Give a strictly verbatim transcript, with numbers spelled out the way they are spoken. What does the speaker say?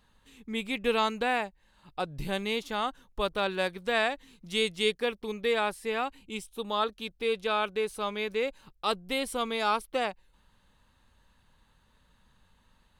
मिगी डरांदा ऐ, अध्ययनें शा पता लगदा ऐ जे जेकर तुं'दे आसेआ इस्तेमाल कीते जा`रदे समें दे अद्धें समें आस्तै